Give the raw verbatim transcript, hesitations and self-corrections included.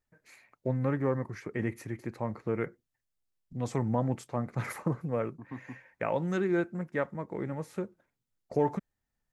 Onları görmek hoştu. Elektrikli tankları. Ondan sonra mamut tanklar falan vardı. Ya onları üretmek, yapmak, oynaması korkunç.